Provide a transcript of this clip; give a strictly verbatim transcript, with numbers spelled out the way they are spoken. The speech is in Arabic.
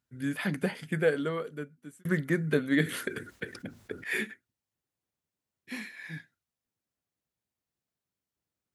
بيضحك ضحك كده اللي هو ده انت سيبك جدا بجد.